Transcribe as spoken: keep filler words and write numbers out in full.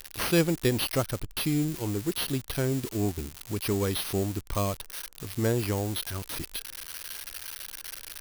The servant then struck up a tune on the richly toned organ, which always formed a part of Mangins' outfit.